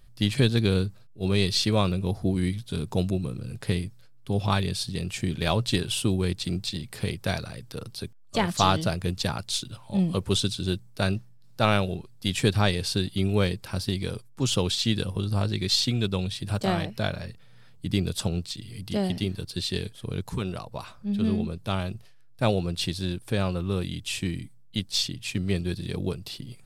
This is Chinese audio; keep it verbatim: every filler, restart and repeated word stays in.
的确这个我们也希望能够呼吁这公部门们可以多花一点时间去了解数位经济可以带来的这个、呃、发展跟价值、哦嗯、而不是只是单当然我的确它也是因为它是一个不熟悉的或者它是一个新的东西，它当然带来一定的冲击，一定一定的这些所谓的困扰吧、嗯、就是我们当然但我们其实非常的乐意去一起去面对这些问题。